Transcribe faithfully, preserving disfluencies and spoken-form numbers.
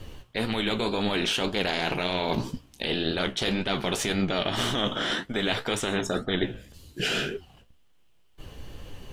Es muy loco cómo el Joker agarró el ochenta por ciento de las cosas de esa peli.